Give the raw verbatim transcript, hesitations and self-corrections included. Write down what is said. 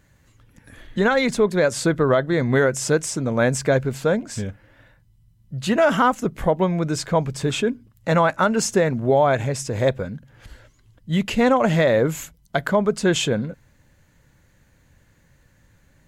You know, you talked about Super Rugby and where it sits in the landscape of things. Yeah. Do you know half the problem with this competition? And I understand why it has to happen. You cannot have a competition